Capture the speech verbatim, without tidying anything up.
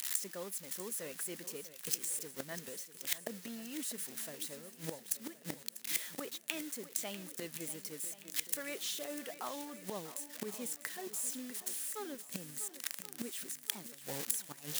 Mister Goldsmith also exhibited, it is still remembered, a beautiful photo of Walt Whitman, which entertained the visitors, for it showed old Walt with his coat sleeved full of pins, which was ever Walt's way.